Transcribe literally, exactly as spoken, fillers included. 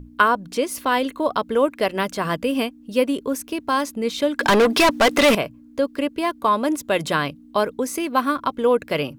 आप जिस फ़ाइल को अपलोड करना चाहते हैं यदि उसके पास निःशुल्क अनुज्ञा पत्र है तो कृपया कॉमन्स पर जाएँ और उसे वहाँ अपलोड करें।